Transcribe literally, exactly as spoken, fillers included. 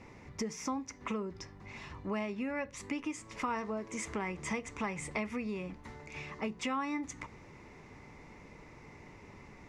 de Saint-Cloud, where Europe's biggest firework display takes place every year. A giant